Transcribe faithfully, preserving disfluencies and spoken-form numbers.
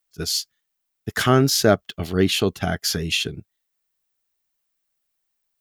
this, the concept of racial taxation